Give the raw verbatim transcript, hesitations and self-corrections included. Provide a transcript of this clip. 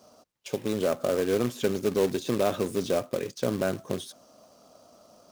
Çok uzun cevaplar veriyorum. Süremiz de dolduğu için daha hızlı cevaplara geçeceğim. Ben konuştum.